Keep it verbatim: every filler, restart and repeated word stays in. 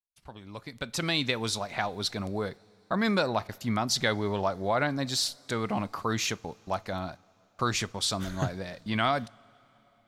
probably looking, but to me, that was like how it was going to work. I remember like a few months ago, we were like, why don't they just do it on a cruise ship or like a cruise ship or something like that? You know, I'd,